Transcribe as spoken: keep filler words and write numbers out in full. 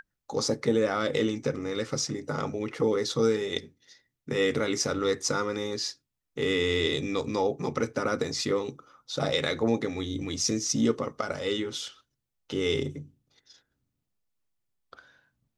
cosas que le daba el internet, le facilitaba mucho eso de, de realizar los exámenes, eh, no, no, no prestar atención. O sea, era como que muy, muy sencillo para, para ellos que